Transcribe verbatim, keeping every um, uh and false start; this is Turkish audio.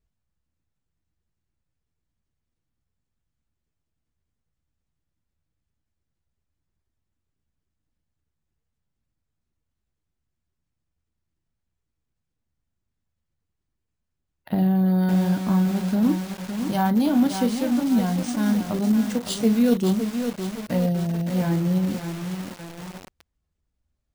Ee, Anladım. Yani ama şaşırdım yani sen alanını çok seviyordun. Ee, Yani